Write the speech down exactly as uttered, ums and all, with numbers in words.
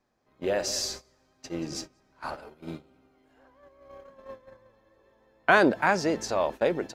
Yes, 'tis Halloween. And as it's our favourite